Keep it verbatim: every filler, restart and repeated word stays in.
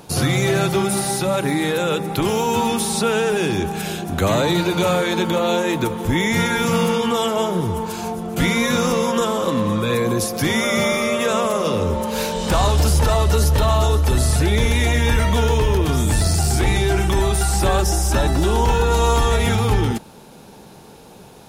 Ziedus arietuse, gaida, gaida, gaida, pilna, pilna mēnestīņa. Tautas, tautas, tautas, zirgus, zirgus sasegloju.